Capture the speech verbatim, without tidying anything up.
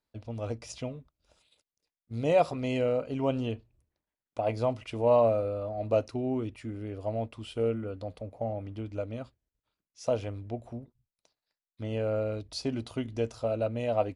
répondre à la question. Mer, mais euh, éloignée. Par exemple, tu vois, euh, en bateau et tu es vraiment tout seul dans ton coin au milieu de la mer. Ça, j'aime beaucoup. Mais euh, tu sais, le truc d'être à la mer avec